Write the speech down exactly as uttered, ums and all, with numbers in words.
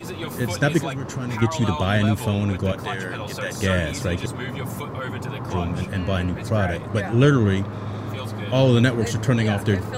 It's not because like we're trying to get you to buy a new phone and go out there and get that so gas, right? Just move your foot over to the clutch and, and buy a new product. But yeah. literally, all of the networks are turning yeah. off their